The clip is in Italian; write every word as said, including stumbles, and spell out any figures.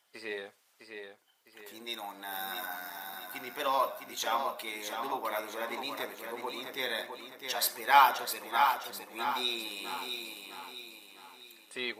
Sì, sì, sì, sì. Quindi non quindi però ti diciamo che dopo ho guardato quella dell'Inter, perché dopo l'Inter ci ha sperato per un attimo, quindi sì,